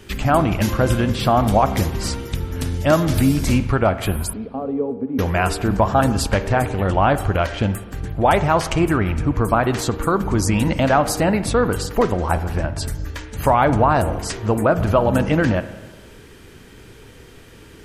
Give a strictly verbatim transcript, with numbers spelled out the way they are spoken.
County and President Sean Watkins. M V T Productions, the audio video master behind the spectacular live production. White House Catering, who provided superb cuisine and outstanding service for the live event. Fry Wiles, the web development internet